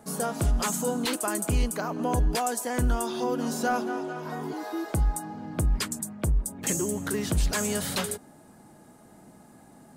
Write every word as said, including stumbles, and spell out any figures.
My phone need banking, got more bars than a holding cell. Pendulkrig som slime i fuck.